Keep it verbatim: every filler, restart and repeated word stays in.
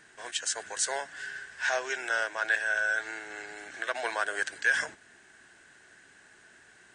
همش cent pour cent حاولنا معناها نرموا المعنويات نتاعهم